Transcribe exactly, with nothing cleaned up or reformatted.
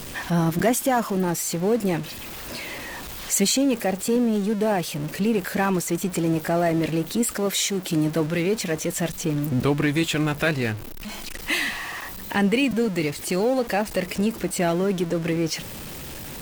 В гостях у нас сегодня священник Артемий Юдахин, клирик храма святителя Николая Мерликийского в Щукине. Добрый вечер, отец Артемий. Добрый вечер, Наталья. Андрей Дударев, теолог, автор книг по теологии. Добрый вечер.